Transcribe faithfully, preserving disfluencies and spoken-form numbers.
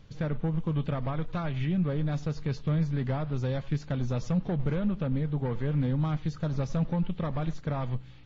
Ministério Público do Trabalho está agindo aí nessas questões ligadas aí à fiscalização, cobrando também do governo aí uma fiscalização contra o trabalho escravo.